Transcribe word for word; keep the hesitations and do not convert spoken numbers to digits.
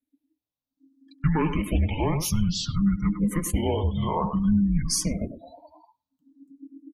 Im Alter von dreißig wird der Professor an der Akademie so.